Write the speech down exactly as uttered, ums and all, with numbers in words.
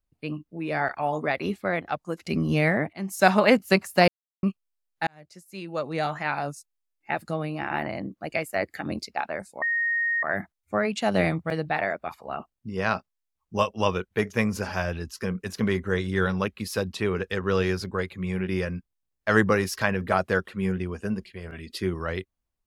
I think we are all ready for an uplifting year. And so it's exciting uh, to see what we all have have going on. And like I said, coming together for, for, for each other and for the better of Buffalo. Yeah. Love, love it. Big things ahead. It's going to, it's going to be a great year. And like you said, too, it, it really is a great community, and everybody's kind of got their community within the community too, right?